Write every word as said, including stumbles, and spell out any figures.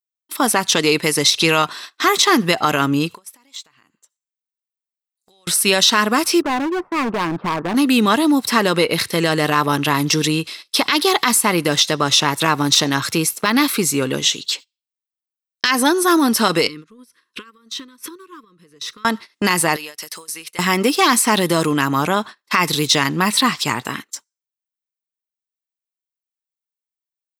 حفاظت شده پزشکی را هرچند به آرامی گسترش دهند. قرص یا شربتی برای سرگرم کردن بیمار مبتلا به اختلال روان رنجوری که اگر اثری داشته باشد روانشناختی است و نه فیزیولوژیک. از آن زمان تا به امروز روانشناسان و روانپزشکان نظریات توضیح دهنده اثر دارونما را تدریجاً مطرح کردند.